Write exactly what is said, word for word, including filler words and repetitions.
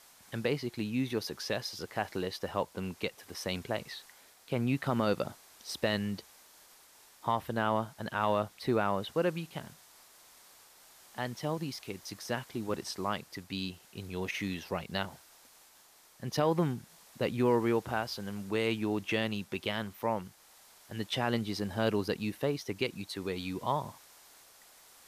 and basically use your success as a catalyst to help them get to the same place. Can you come over, spend half an hour, an hour, two hours, whatever you can, and tell these kids exactly what it's like to be in your shoes right now. And tell them that you're a real person and where your journey began from, and the challenges and hurdles that you face to get you to where you are.